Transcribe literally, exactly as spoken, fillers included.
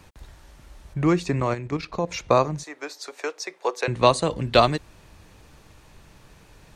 Durch den neuen Duschkopf sparen Sie bis zu vierzig Prozent Wasser und damit